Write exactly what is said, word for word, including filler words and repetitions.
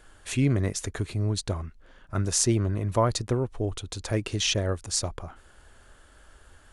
few minutes the cooking was done, and the seaman invited the reporter to take his share of the supper.